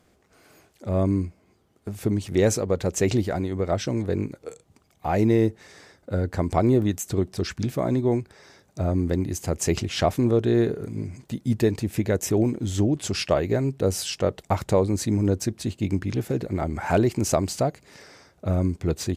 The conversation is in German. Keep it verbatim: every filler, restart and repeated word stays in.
Ähm, für mich wäre es aber tatsächlich eine Überraschung, wenn eine äh, Kampagne, wie jetzt zurück zur Spielvereinigung, ähm, wenn die es tatsächlich schaffen würde, die Identifikation so zu steigern, dass statt achttausendsiebenhundertsiebzig gegen Bielefeld an einem herrlichen Samstag ähm, plötzlich